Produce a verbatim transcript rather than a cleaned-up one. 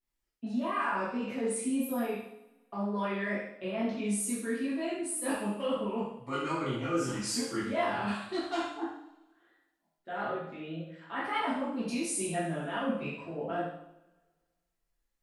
Yeah, because he's like a lawyer and he's superhuman, so yeah. That would be. I kind of hope we do see him though. That would be cool. Uh,